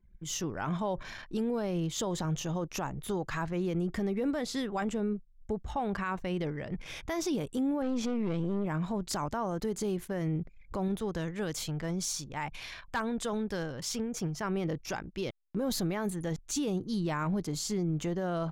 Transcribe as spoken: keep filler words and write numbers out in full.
术，然后因为受伤之后转做咖啡业，你可能原本是完全不碰咖啡的人，但是也因为一些原因，然后找到了对这一份工作的热情跟喜爱，当中的心情上面的转变，有没有什么样子的建议啊，或者是你觉得